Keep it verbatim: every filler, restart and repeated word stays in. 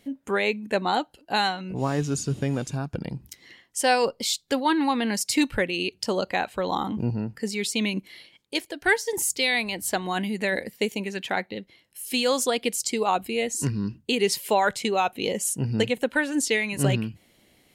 brig them up. Um, Why is this a thing that's happening? So sh- the one woman was too pretty to look at for long because mm-hmm. you're seeming... If the person staring at someone who they they think is attractive feels like it's too obvious, mm-hmm. it is far too obvious. Mm-hmm. Like if the person staring is mm-hmm. like,